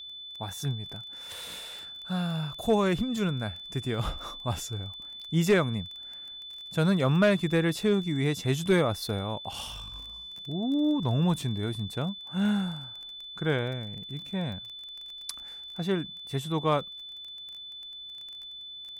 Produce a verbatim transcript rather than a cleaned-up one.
왔습니다. 아, 코어에 힘주는 날 드디어 왔어요. 이재영님, 저는 연말 기대를 채우기 위해 제주도에 왔어요. 아, 오, 너무 멋진데요, 진짜. 아, 그래, 이렇게 사실 제주도가